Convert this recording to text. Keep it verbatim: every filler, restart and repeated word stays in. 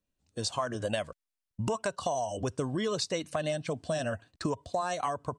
is harder than ever. Book a call with the Real Estate Financial Planner to apply our proprietary